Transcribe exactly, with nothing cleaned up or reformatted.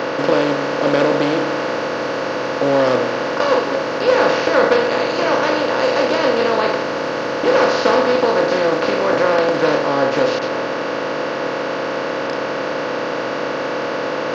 playing a metal beat, or a... Oh, yeah, sure, but, you know, I mean, I, again, you know, like, you know, some people that do keyboard drawing that are just